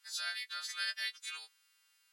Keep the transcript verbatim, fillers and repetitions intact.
Szállítasz le egy kiló.